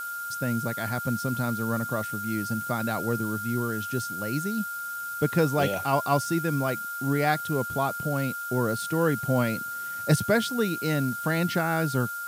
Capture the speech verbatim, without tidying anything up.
things. Like I happen sometimes to run across reviews and find out where the reviewer is just lazy, because like yeah. I'll, I'll see them like react to a plot point or a story point, especially in franchise or